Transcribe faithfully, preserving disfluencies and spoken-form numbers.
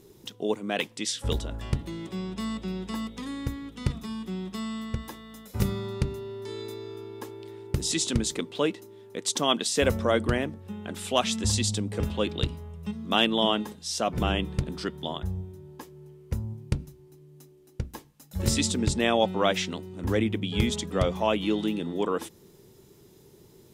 automatic disc filter. The system is complete. It's time to set a program and flush the system completely. Mainline, submain and drip line. The system is now operational and ready to be used to grow high yielding and water efficient